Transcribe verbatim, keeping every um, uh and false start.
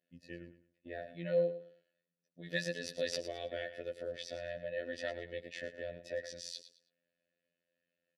Me too. Yeah, you know, we visited this place a while back for the first time, and every time we make a trip down to Texas,